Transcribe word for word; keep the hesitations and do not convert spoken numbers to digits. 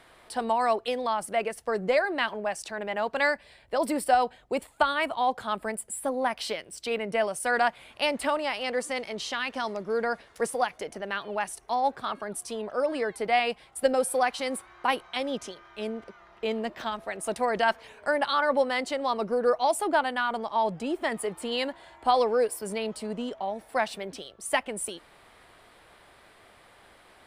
tomorrow in Las Vegas for their Mountain West tournament opener. They'll do so with five all-conference selections. Jaden De La Cerda, Antonia Anderson, and Shaikel Magruder were selected to the Mountain West all-conference team earlier today. It's the most selections by any team in in the conference. Latora Duff earned honorable mention, while Magruder also got a nod on the all-defensive team. Paula Roos was named to the all-freshman team. Second seat